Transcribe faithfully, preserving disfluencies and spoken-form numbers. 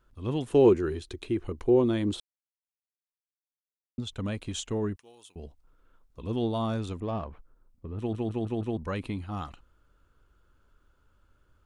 the little forgeries to keep her poor names, to make his story plausible, the little lies of love, the little, little, little, little breaking heart.